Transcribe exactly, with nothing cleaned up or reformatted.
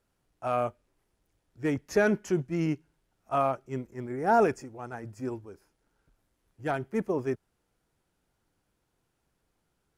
uh, they tend to be, uh, in, in reality, when I deal with young people, they